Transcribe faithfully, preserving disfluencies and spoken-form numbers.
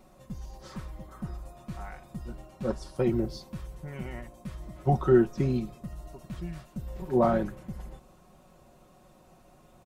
That's famous. Booker T. Booker T. line.